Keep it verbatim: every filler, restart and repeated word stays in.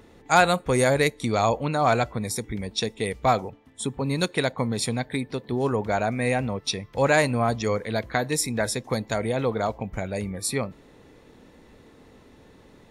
Adam podía haber esquivado una bala con este primer cheque de pago. Suponiendo que la conversión a cripto tuvo lugar a medianoche, hora de Nueva York, el alcalde sin darse cuenta habría logrado comprar la inversión.